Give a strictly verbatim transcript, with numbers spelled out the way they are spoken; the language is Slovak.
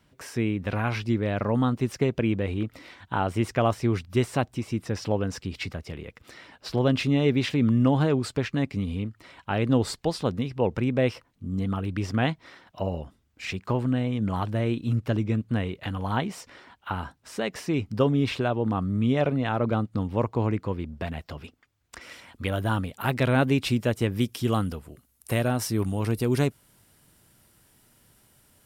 si dráždivé romantické príbehy a získala si už desaťtisíce slovenských čitatieliek. V slovenčine jej vyšli mnohé úspešné knihy a jednou z posledných bol príbeh Nemali by sme o šikovnej, mladej, inteligentnej Annalise a sexy, domýšľavom a mierne arogantnom workoholikovi Bennettovi. Milé dámy, ak rady čítate Vicky Landovú, teraz ju môžete už aj